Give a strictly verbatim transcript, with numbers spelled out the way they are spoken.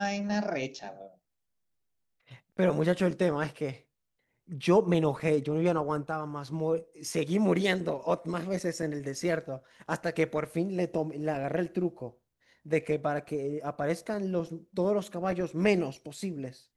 vaina recha, weón. Pero muchacho, el tema es que yo me enojé, yo ya no aguantaba más, mu- seguí muriendo ot- más veces en el desierto, hasta que por fin le, tomé- le agarré el truco de que para que aparezcan los, todos los caballos menos posibles,